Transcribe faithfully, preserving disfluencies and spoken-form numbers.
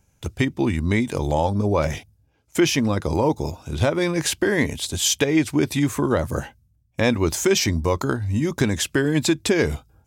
the people you meet along the way. Fishing like a local is having an experience that stays with you forever. And with Fishing Booker, you can experience it too.